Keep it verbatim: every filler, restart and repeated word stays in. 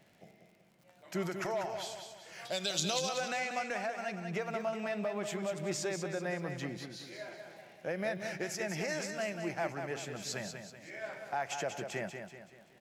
through the cross. And there's no other name under heaven given among men by which we must be saved but the name of Jesus. Amen. It's in his name we have remission of sin. Acts chapter ten.